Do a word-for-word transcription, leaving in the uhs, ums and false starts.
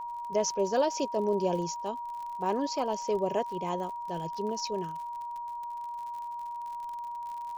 Després de la cita mundialista, va anunciar la seva retirada de l'equip nacional.